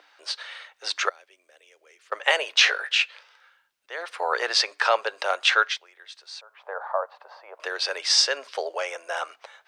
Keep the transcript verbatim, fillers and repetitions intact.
is driving many away from any church. Therefore, it is incumbent on church leaders to search their hearts to see if there is any sinful way in them